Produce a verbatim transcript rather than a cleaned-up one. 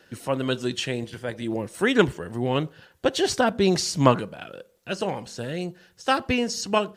You fundamentally change the fact that you want freedom for everyone, but just stop being smug about it. That's all I'm saying. Stop being smug.